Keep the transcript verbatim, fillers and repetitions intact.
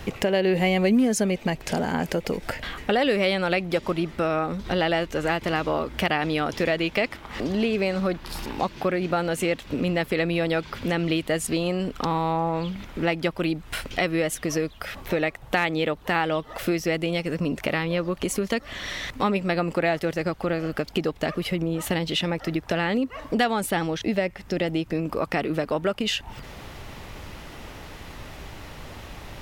itt a lelőhelyen, vagy mi az, amit megtaláltatok? A lelőhelyen a leggyakoribb lelet az általában kerámia töredékek. Lévén, hogy akkoriban azért mindenféle műanyag nem létezvén, a leggyakoribb evőeszközök, főleg tányérok, tálak, főzőedények, ezek mind kerámiából készültek. Amik meg amikor eltörtek, akkor azokat kidobták, úgyhogy mi szerencsésen meg tudjuk találni. De van számos üvegtöredékünk, akár üvegablak is.